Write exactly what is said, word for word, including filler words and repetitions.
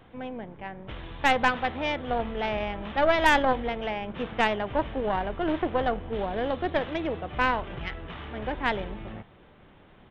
ไม่เหมือนกันไปบางประเทศลมแรงแล้วเวลาลมแรงๆจิตใจเราก็กลัวเราก็รู้สึกว่าเรากลัวแล้วเราก็จะไม่อยู่กับเป้าอย่างเงี้ยมันก็ชาเลนจ์